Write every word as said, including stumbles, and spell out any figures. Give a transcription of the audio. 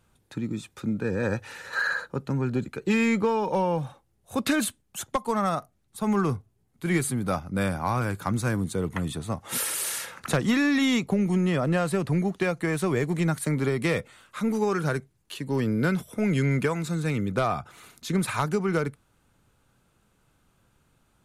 드리고 싶은데 어떤 걸 드릴까? 이거 어, 호텔 숙박권 하나 선물로 드리겠습니다. 네, 아, 감사의 문자를 보내주셔서. 자, 일이공구 님 안녕하세요. 동국대학교에서 외국인 학생들에게 한국어를 가르치고 있는 홍윤경 선생입니다. 지금 사 급을 가르